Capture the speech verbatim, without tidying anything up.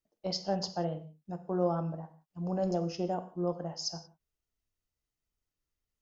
És transparent, de color ambre i amb una lleugera olor grassa.